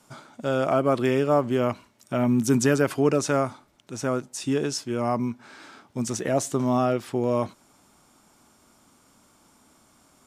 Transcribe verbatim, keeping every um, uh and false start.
äh, Albert Riera. Wir ähm, sind sehr, sehr froh, dass er, dass er jetzt hier ist. Wir haben uns das erste Mal vor